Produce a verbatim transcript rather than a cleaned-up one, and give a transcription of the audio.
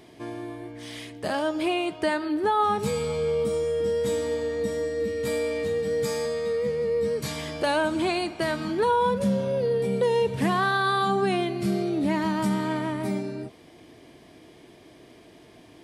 เติมให้เต็มล้นเติมให้เต็มล้นด้วยพระวิญญาณ